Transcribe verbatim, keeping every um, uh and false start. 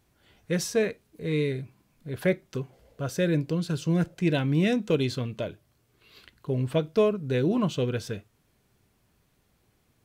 ese eh, efecto va a ser entonces un estiramiento horizontal con un factor de uno sobre C.